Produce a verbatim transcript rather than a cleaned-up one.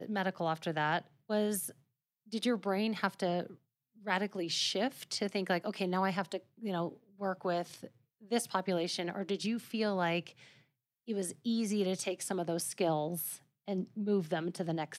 medical after that was, did your brain have to radically shift to think like, okay, now I have to, you know, work with this population? Or did you feel like it was easy to take some of those skills and move them to the next